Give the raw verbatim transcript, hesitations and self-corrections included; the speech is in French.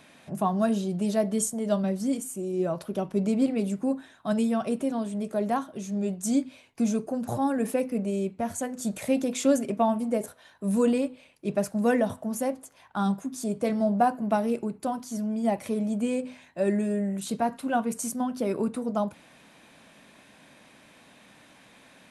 Enfin, moi, j'ai déjà dessiné dans ma vie, c'est un truc un peu débile, mais du coup, en ayant été dans une école d'art, je me dis que je comprends le fait que des personnes qui créent quelque chose n'aient pas envie d'être volées, et parce qu'on vole leur concept à un coût qui est tellement bas comparé au temps qu'ils ont mis à créer l'idée, euh, le, le- je sais pas, tout l'investissement qu'il y a eu autour d'un